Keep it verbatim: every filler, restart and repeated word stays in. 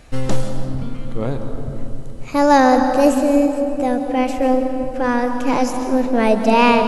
Go ahead. Hello, this is the Fresh Road Podcast with my dad.